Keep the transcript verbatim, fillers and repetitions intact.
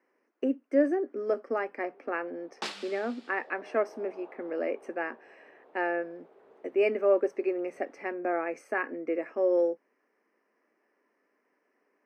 it doesn't look like I planned, you know. I, I'm sure some of you can relate to that. Um, at the end of August, beginning of September, I sat and did a whole